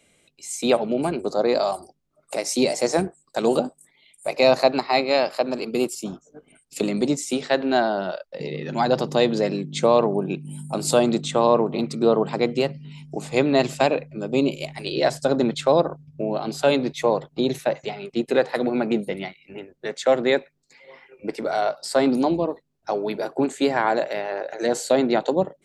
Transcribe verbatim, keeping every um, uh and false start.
السي عموما بطريقه كسي اساسا كلغه. بعد كده خدنا حاجه، خدنا الامبيدد سي. في الامبيدد سي خدنا آه، انواع داتا تايب زي التشار والانسايند تشار والانتجر والحاجات ديت. وفهمنا الفرق ما بين يعني ايه استخدم تشار وانسايند تشار. دي الف... يعني دي طلعت حاجه مهمه جدا، يعني ان التشار ديت بتبقى سايند نمبر، او يبقى يكون فيها على آه، اللي هي السايند يعتبر